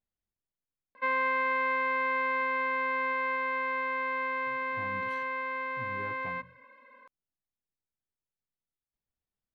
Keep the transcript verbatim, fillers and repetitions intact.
Tamamdır. Onu bir at bana.